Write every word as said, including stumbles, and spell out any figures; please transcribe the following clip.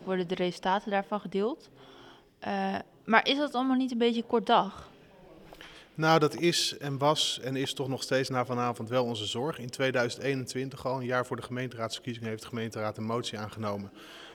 worden de resultaten daarvan gedeeld. Uh, maar is dat allemaal niet een beetje kort dag? Nou, dat is en was en is toch nog steeds na vanavond wel onze zorg. In tweeduizend eenentwintig, al een jaar voor de gemeenteraadsverkiezingen, heeft de gemeenteraad een motie aangenomen